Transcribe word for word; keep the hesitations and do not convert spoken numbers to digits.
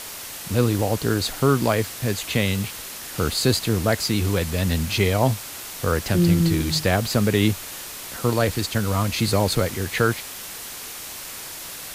Lily Walters, her life has changed. Her sister, Lexi, who had been in jail for attempting mm. to stab somebody, her life has turned around. She's also at your church.